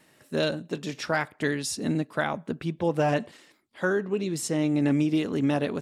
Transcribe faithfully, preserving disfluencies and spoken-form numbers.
the the detractors in the crowd, the people that heard what he was saying and immediately met it with